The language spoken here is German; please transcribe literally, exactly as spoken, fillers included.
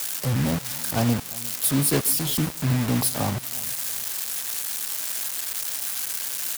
ohne einen zusätzlichen Mündungsarm.